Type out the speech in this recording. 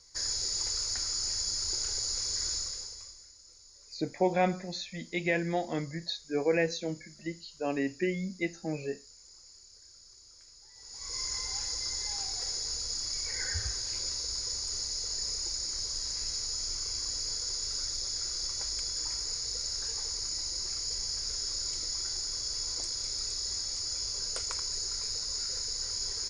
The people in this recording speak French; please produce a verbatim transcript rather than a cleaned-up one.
Ce programme poursuit également un but de relations publiques dans les pays étrangers.